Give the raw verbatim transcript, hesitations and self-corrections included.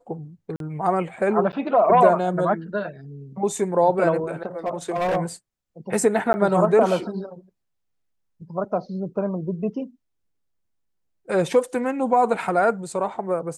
العمل حلو، على فكرة نبدأ اه انا معاك في نعمل ده يعني. موسم انت رابع، لو نبدأ انت نعمل اتف- موسم اه خامس، انت بحيث إن إحنا انت ما اتفرجت على نهدرش. سيزون انت اتفرجت على السيزون التاني من بيت بيتي؟ آه، شفت منه بعض الحلقات بصراحة، ب- بس